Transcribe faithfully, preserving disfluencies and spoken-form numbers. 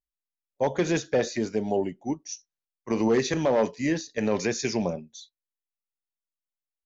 Poques espècies de mol·luscs produeixen malalties en els éssers humans.